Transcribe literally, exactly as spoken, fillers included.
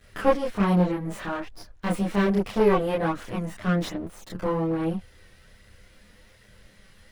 Could he find it in his heart, as he found it clearly enough in his conscience, to go away?